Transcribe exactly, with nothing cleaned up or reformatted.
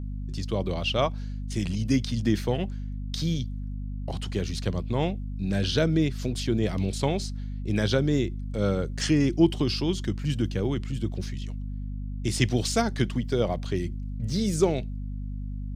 cette histoire de rachat. C'est l'idée qu'il défend qui, en tout cas jusqu'à maintenant, n'a jamais fonctionné à mon sens et n'a jamais euh, créé autre chose que plus de chaos et plus de confusion. Et c'est pour ça que Twitter, après dix ans